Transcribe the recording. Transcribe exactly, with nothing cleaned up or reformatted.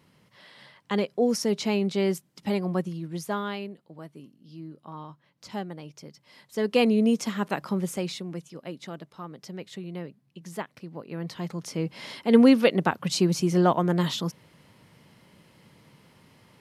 And it also changes depending on whether you resign or whether you are terminated. So again, you need to have that conversation with your H R department to make sure you know exactly what you're entitled to. And we've written about gratuities a lot on the national